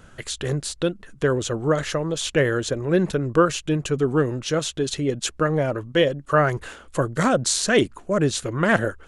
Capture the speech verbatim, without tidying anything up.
Next instant there was a rush on the stairs, and Linton burst into the room just as he had sprung out of bed, crying, "For God's sake, what is the matter?"